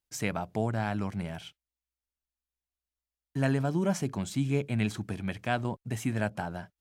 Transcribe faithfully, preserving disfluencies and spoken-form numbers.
Se evapora al hornear. La levadura se consigue en el supermercado deshidratada